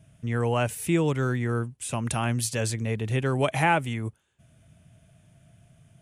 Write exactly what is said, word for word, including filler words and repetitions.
You're a left fielder, you're sometimes designated hitter, what have you.